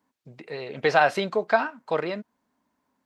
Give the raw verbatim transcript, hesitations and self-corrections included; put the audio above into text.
eh, empezaba a cinco K corriendo